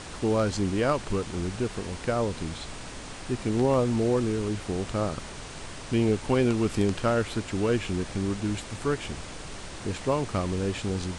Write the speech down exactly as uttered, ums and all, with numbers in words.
equalizing the output in the different localities, it can run more nearly full time. Being acquainted with the entire situation, it can reduce the friction. A strong combination has